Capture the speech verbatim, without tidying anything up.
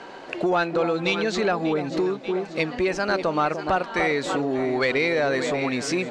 Cuando los niños y la juventud empiezan a tomar parte de su vereda, de su municipio,